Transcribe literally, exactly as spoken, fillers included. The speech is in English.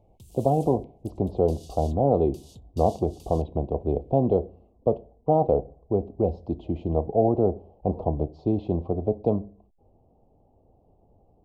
The Bible is concerned primarily not with punishment of the offender, but rather with restitution of order and compensation for the victim.